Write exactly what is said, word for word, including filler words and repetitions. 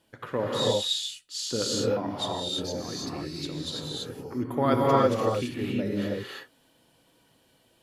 across certain parts of this night and so on and so forth. Require the driver to keep being